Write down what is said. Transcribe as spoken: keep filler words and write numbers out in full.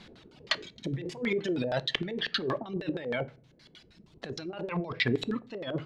Before you do that, make sure under there there's another washer. If you look there,